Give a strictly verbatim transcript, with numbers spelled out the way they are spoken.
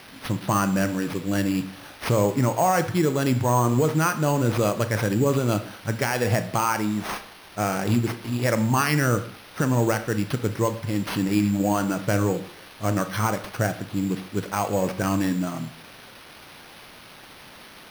some fond memories with Lenny. So, you know, R I P to Lenny Braun. Was not known as a, like I said, he wasn't a, a guy that had bodies. Uh, he was he had a minor criminal record. He took a drug pinch in eighty-one, a federal uh, narcotics trafficking with, with outlaws down in um,